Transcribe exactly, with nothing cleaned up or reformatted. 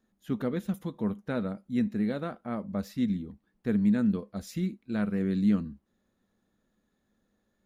Su cabeza fue cortada y entregada a Basilio, terminando así la rebelión.